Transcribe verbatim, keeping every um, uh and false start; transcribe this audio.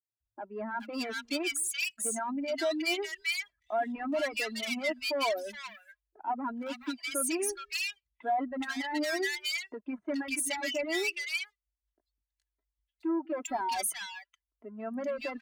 अब यहाँ पे है सिक्स डिनोमिनेटर में और न्यूमरेटर में है फोर। अब हमने सिक्स को भी ट्वेल्व बनाना है तो किससे मल्टीप्लाई करें? टू के साथ। तो न्यूमरेटर